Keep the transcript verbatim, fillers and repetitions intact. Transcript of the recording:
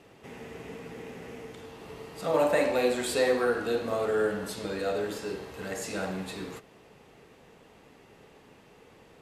So I want to thank Laser Saber, Live Motor, and some of the others that, that I see on YouTube.